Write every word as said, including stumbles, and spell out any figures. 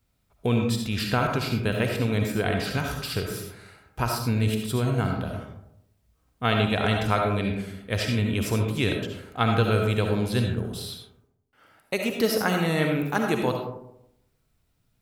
Und die statischen Berechnungen für ein Schlachtschiff passten nicht zueinander. Einige Eintragungen erschienen ihr fundiert, andere wiederum sinnlos. Ergibt es ein Angebot